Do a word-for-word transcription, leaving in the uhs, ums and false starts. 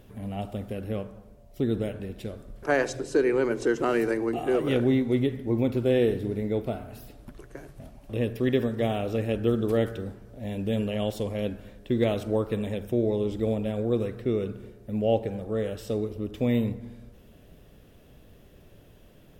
and I think that helped clear that ditch up. Past the city limits, there's not anything we can do about uh, yeah, it. Yeah, we, we, get, we went to the edge. We didn't go past. Okay. Yeah. They had three different guys. They had their director, and then they also had two guys working. They had four-wheelers going down where they could and walking the rest. So it was between